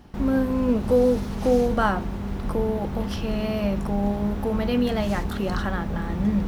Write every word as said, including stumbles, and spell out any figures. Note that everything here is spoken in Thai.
มึงกูกูแบบกูโอเคกูกูไม่ได้มีอะไรอยากเคลียร์ขนาดนั้น